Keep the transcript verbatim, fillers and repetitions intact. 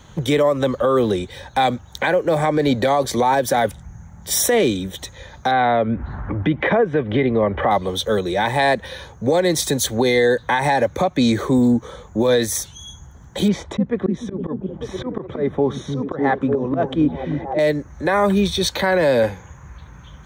get on them early. Um, I don't know how many dogs' lives I've saved um, because of getting on problems early. I had one instance where I had a puppy who was, he's typically super, super playful, super happy-go-lucky, and now he's just kind of